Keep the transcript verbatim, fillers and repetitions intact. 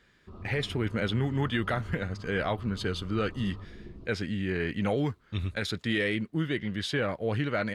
Hashturisme, altså nu, nu er de jo i gang med at afkriminalisere og så videre i, altså i, i Norge. Mm-hmm. Altså det er en udvikling, vi ser over hele verden.